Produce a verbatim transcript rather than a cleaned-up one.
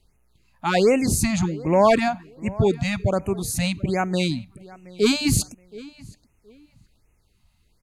A Ele sejam glória e poder para todo sempre. Amém. Eis